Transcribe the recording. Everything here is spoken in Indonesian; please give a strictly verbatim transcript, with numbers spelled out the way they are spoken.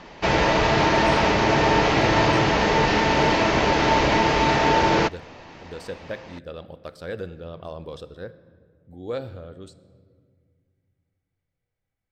Udah, udah setback di dalam otak saya dan dalam alam bawah sadar saya, gue harus